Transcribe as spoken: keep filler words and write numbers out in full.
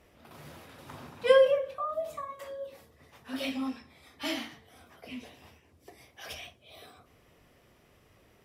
Do your toes, honey. Okay, Mom. Okay.